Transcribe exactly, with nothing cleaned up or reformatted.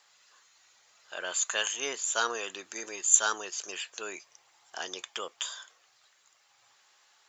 расскажи самый любимый самый смешной анекдот